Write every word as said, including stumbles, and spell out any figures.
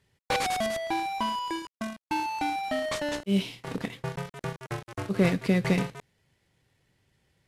Okay. Okay, okay, okay.